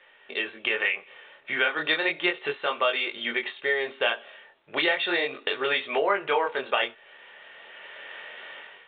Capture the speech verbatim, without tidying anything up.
is giving. If you've ever given a gift to somebody, you've experienced that we actually release more endorphins by